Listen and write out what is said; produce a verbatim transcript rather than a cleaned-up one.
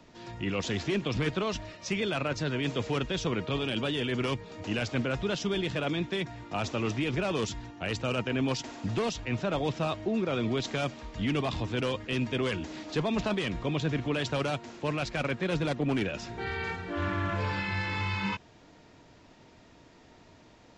Y los seiscientos metros siguen las rachas de viento fuerte, sobre todo en el Valle del Ebro, y las temperaturas suben ligeramente hasta los diez grados. A esta hora tenemos dos en Zaragoza, un grado en Huesca y uno bajo cero en Teruel. Sepamos también cómo se circula a esta hora por las carreteras de la comunidad.